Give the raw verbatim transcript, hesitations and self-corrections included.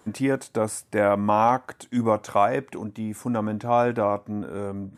dass der Markt übertreibt und die Fundamentaldaten ähm,